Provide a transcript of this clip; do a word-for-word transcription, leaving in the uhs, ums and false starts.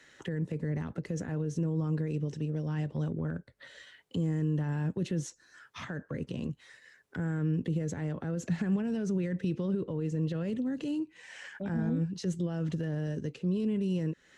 and figure it out because I was no longer able to be reliable at work, and uh, which was heartbreaking um, because I, I was I'm one of those weird people who always enjoyed working, mm-hmm. um, just loved the the community and